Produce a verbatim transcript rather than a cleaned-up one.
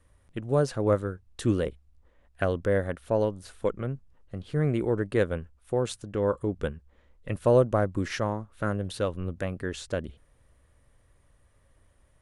It was, however, too late. Albert had followed the footman, and hearing the order given, forced the door open, and followed by Beauchamp, found himself in the banker's study.